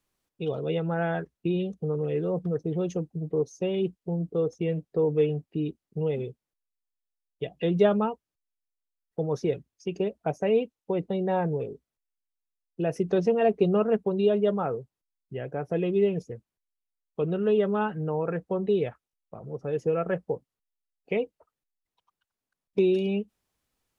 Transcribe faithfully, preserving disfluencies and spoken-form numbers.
Igual voy a llamar al I N ciento noventa y dos punto ciento sesenta y ocho punto seis punto ciento veintinueve. Ya, él llama como siempre. Así que hasta ahí pues no hay nada nuevo. La situación era que no respondía al llamado. Y acá está la evidencia. Cuando él lo llamaba no respondía. Vamos a ver si ahora responde. ¿Ok? Y